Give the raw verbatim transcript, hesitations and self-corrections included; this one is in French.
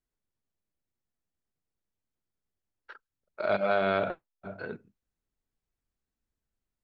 Euh,